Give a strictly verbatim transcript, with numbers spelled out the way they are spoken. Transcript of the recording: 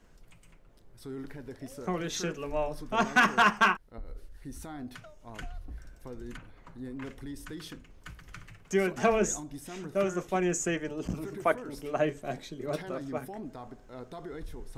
So you look at the, his uh, holy shit, Lamar. Also the letter, uh, he signed uh, for the in the police station. Dude, so that was that was the funniest save in fucking life. Actually, what China the fuck? Informed w, uh, W H O.